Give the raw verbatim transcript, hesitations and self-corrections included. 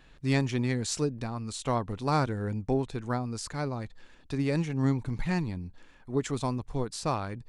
The engineer slid down the starboard ladder and bolted round the skylight to the engine room companion, which was on the port side,